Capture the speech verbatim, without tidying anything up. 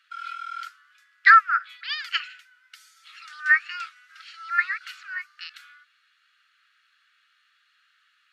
西に迷ってしまって。